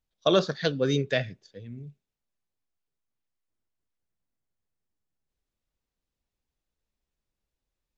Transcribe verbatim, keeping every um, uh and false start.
خلاص الحقبة دي انتهت، فاهمني؟